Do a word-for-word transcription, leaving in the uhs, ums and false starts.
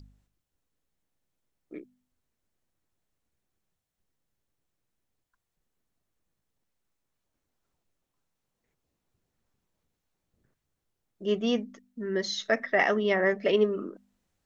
جديد مش فاكرة قوي يعني، تلاقيني